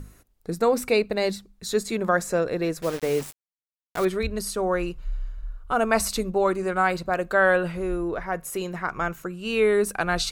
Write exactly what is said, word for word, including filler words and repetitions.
There's no escaping it. It's just universal. It is what it is. I was reading a story on a messaging board the other night about a girl who had seen the Hat Man for years, and as she